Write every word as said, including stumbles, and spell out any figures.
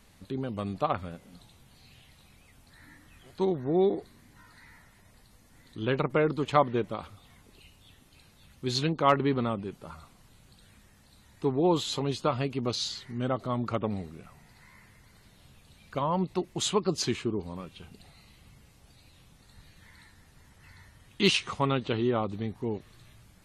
मिट्टी में बनता है तो वो लेटर पैड तो छाप देता है, विजिटिंग कार्ड भी बना देता है, तो वो समझता है कि बस मेरा काम खत्म हो गया। काम तो उस वक्त से शुरू होना चाहिए। इश्क होना चाहिए आदमी को